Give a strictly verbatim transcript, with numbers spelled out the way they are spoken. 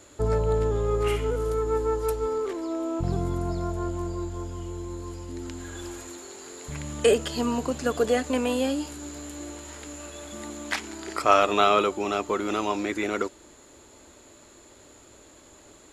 ఏకేముకుత్లో కొద్దిగా నెమయ్యాయి కారణాలకు నా పొడిగిన మమ్మీ తినడు